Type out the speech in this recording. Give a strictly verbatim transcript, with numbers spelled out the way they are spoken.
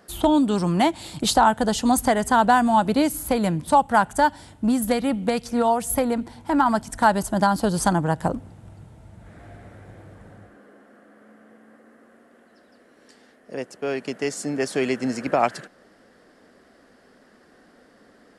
Son durum ne? İşte arkadaşımız T R T Haber muhabiri Selim Toprak'ta bizleri bekliyor. Selim, hemen vakit kaybetmeden sözü sana bırakalım. Evet, bölgede sizin de söylediğiniz gibi artık